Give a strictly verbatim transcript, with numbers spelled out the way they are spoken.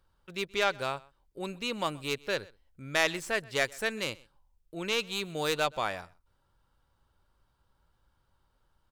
दी भ्यागा उं'दी मंगेतर मेलिसा जैक्सन ने उ'नें गी मोए दा पाया।